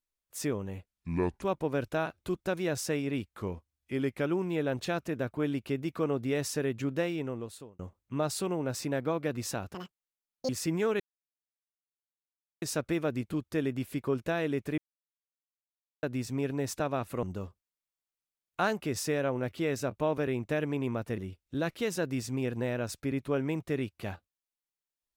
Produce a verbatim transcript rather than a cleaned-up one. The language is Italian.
La tua povertà, tuttavia sei ricco, e le calunnie lanciate da quelli che dicono di essere giudei non lo sono, ma sono una sinagoga di Satana. Il Signore sapeva di tutte le difficoltà e le tribolazioni di Smirne stava affrontando. Anche se era una chiesa povera in termini materiali, la chiesa di Smirne era spiritualmente ricca.